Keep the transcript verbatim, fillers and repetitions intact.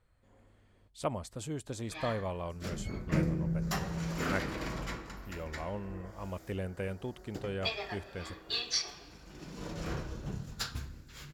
Samasta syystä siis taivaalla on myös lennonopettaja Mäki, jolla on ammattilentäjän tutkinto ja yhteensä